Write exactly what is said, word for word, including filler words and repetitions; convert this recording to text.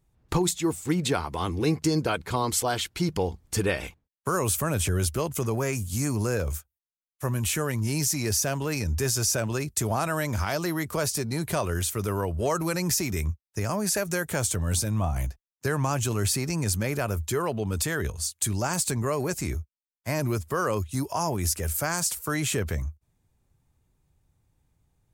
Post your free job on linkedin dot com slash people today. Burrow's furniture is built for the way you live. From ensuring easy assembly and disassembly to honoring highly requested new colors for their award-winning seating, they always have their customers in mind. Their modular seating is made out of durable materials to last and grow with you. And with Burrow, you always get fast, free shipping.